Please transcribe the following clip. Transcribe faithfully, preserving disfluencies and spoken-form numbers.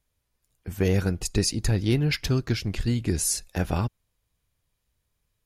Während des Italienisch-Türkischen Krieges erwarb